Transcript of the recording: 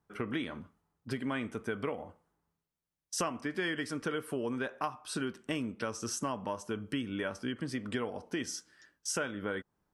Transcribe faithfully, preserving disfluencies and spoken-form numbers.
problem. Tycker man inte att det är bra. Samtidigt är ju liksom telefonen det absolut enklaste, snabbaste, billigaste. Det är i princip gratis säljverk